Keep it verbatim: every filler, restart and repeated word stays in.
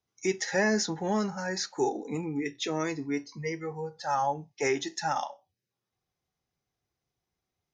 It has one high school in which joined with neighborhood town Gagetown.